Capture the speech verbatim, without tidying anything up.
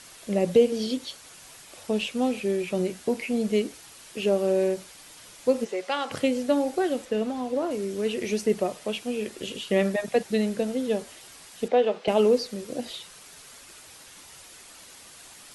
La Belgique, franchement, je j'en ai aucune idée. Genre, euh, ouais, vous savez pas un président ou quoi? Genre, c'est vraiment un roi? Et ouais, je, je sais pas. Franchement, je, je, je sais même, même pas te donner une connerie. Genre, je sais pas, genre Carlos, mais ouais.